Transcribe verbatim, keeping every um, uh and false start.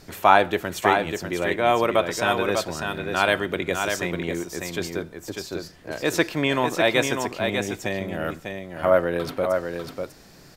five different straight mutes and be like, oh, what about the sound of this one? Not everybody gets the same mute. It's just a, it's just a, it's a communal. I guess it's a community thing, or however it is. But however it is, but.